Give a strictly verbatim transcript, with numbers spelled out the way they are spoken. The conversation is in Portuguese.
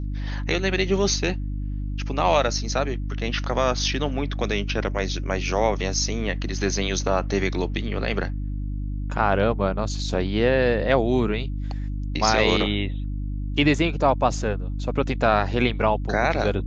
Aí eu lembrei de você. Tipo, na hora, assim, sabe? Porque a gente ficava assistindo muito quando a gente era mais, mais jovem, assim, aqueles desenhos da T V Globinho, lembra? Caramba, nossa, isso aí é, é ouro, hein? Isso é ouro. Mas que desenho que tava passando? Só pra eu tentar relembrar um pouco que Cara, era